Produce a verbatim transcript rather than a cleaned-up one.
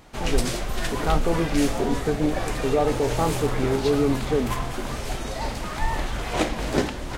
The castle was used to imprison the radical pamphleteer William Prince.